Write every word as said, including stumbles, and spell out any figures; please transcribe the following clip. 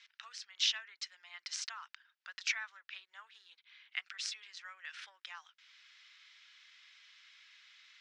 The postman shouted to the man to stop, but the traveler paid no heed and pursued his road at full gallop.